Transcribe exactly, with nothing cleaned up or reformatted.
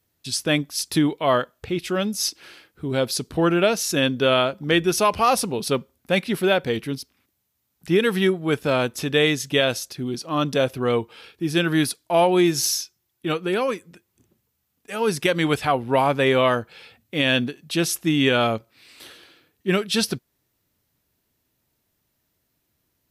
Just thanks to our patrons who have supported us and uh, made this all possible. So thank you for that, patrons. The interview with uh, today's guest, who is on death row, these interviews always, you know, they always, they always get me with how raw they are, and just the, uh, you know, just the